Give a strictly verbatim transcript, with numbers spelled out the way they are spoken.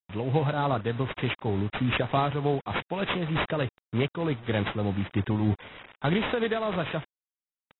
Dlouho hrála debl s Češkou Lucí Šafářovou a společně získali několik grandslamových titulů. A když se vydala za Šafářovou,